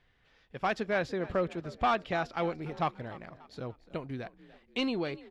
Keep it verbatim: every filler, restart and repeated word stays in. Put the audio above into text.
If I took that same approach with this podcast, I wouldn't be talking right now. So don't do that. Anyway,